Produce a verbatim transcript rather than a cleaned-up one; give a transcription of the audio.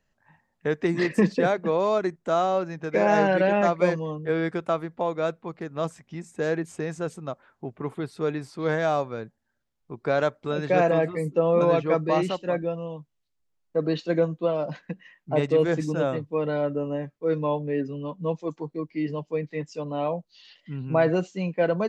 Eu terminei de assistir agora e tal, entendeu? Aí eu vi que eu tava, Caraca, mano. eu vi que eu tava empolgado porque, nossa, que série sensacional. O professor ali surreal, velho. O cara planejou todos, Caraca, os- então eu planejou acabei passo a passo. estragando, acabei estragando tua, a Minha tua segunda diversão. temporada, né? Foi mal mesmo. Não, não foi porque eu quis, não foi intencional. Uhum. Mas assim, cara, mas